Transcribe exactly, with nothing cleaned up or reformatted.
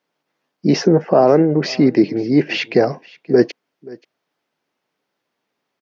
Isenfaṛen n usideg n yifecka.